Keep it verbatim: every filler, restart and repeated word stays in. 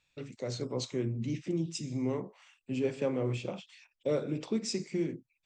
Qualification parce que définitivement, je vais faire ma recherche. Euh, le truc, c'est que